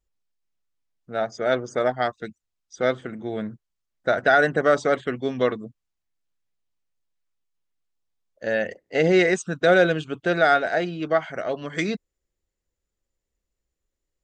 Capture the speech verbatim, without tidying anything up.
لا، سؤال بصراحة في سؤال في الجون. تع- تعال انت بقى، سؤال في الجون برضو. آه، ايه هي اسم الدولة اللي مش بتطل على اي بحر او محيط